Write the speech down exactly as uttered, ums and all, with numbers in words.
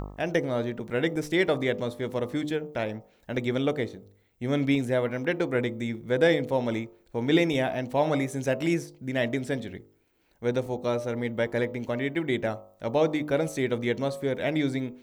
and technology to predict the state of the atmosphere for a future time and a given location. Human beings have attempted to predict the weather informally for millennia and formally since at least the nineteenth century. Weather forecasts are made by collecting quantitative data about the current state of the atmosphere and using